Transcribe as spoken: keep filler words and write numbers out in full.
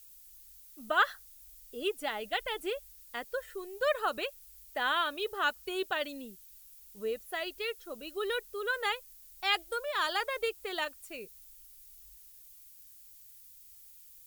বাহ! এই জায়গাটা যে এত সুন্দর হবে তা আমি ভাবতেই পারিনি। ওয়েবসাইটের ছবিগুলোর তুলনায় একদমই আলাদা দেখতে লাগছে।